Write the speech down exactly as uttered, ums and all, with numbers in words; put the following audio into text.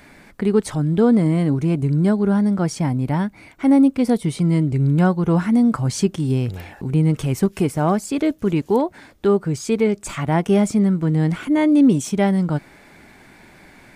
그리고 전도는 우리의 능력으로 하는 것이 아니라 하나님께서 주시는 능력으로 하는 것이기에 네. 우리는 계속해서 씨를 뿌리고 또 그 씨를 자라게 하시는 분은 하나님이시라는 것.